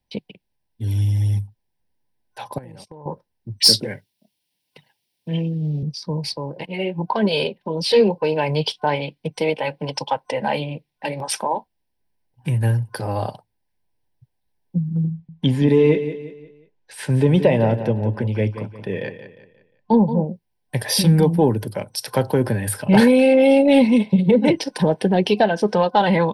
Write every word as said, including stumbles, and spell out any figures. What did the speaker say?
ええ、高いな。そうそろっぴゃくえん。う。うん、そうそう。ええ、他に、その中国以外に行きたい、行ってみたい国とかってないありますか？え、なんか、うん。いずれ住んでみたいなって思う国が一個あって、ほうほなんかう。シンガポールとかちょっとかっこよくないですか？ ええちょっと待って、だけからちょっとわからへん